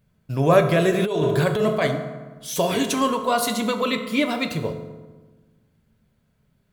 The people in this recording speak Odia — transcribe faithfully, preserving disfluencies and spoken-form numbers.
ନୂଆ ଗ୍ୟାଲେରୀର ଉଦ୍ଘାଟନ ପାଇଁ ଶହେ ଜଣ ଲୋକ ଆସିଯିବେ ବୋଲି କିଏ ଭାବିଥିବ?